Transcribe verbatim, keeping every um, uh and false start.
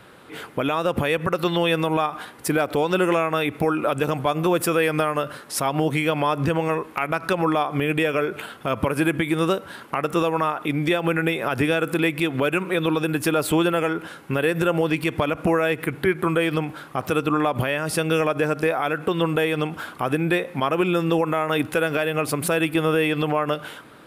വല്ലാതെ ഭയപ്പെടുത്തുന്നു എന്നുള്ള ചില തോന്നലുകളാണ് ഇപ്പോൾ അദ്ദേഹം പങ്കുവച്ചത് എന്നാണ് സാമൂഹിക മാധ്യമങ്ങൾ അടക്കമുള്ള മീഡിയകൾ പ്രചരിപ്പിക്കുന്നത്. അടുത്ത തവണ ഇന്ത്യ മുന്നണി അധികാരത്തിലേക്ക് വരും എന്നുള്ളതിൻ്റെ ചില സൂചനകൾ നരേന്ദ്രമോദിക്ക് പലപ്പോഴായി കിട്ടിയിട്ടുണ്ട് എന്നും അത്തരത്തിലുള്ള ഭയാശങ്കകൾ അദ്ദേഹത്തെ അലട്ടുന്നുണ്ട് എന്നും അതിൻ്റെ മറവിൽ നിന്നുകൊണ്ടാണ് ഇത്തരം കാര്യങ്ങൾ സംസാരിക്കുന്നത് എന്നുമാണ്